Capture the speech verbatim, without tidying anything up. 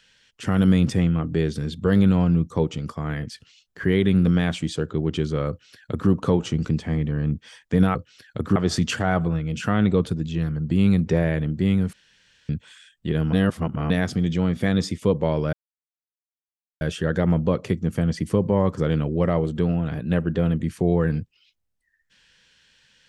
trying to maintain my business, bringing on new coaching clients, creating the Mastery Circle, which is a, a group coaching container, and then I, a group, obviously traveling and trying to go to the gym and being a dad and being a, you know, my mom asked me to join fantasy football last year. I got my butt kicked in fantasy football because I didn't know what I was doing. I had never done it before. And